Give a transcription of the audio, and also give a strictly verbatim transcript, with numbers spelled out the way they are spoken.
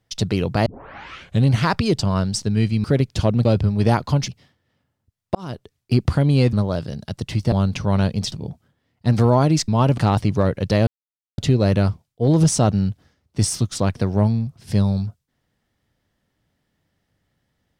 to Beetle Baby. And in happier times, the movie critic Todd McFarlane opened without controversy. But it premiered in eleven at the two thousand one Toronto Interval. And Variety's Mike McCarthy wrote a day or two later, all of a sudden, this looks like the wrong film.